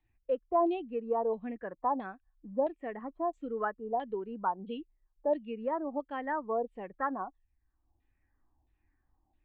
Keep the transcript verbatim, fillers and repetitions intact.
एकट्याने गिर्यारोहण करताना जर चढाच्या सुरुवातीला दोरी बांधली तर गिर्यारोहकाला वर चढताना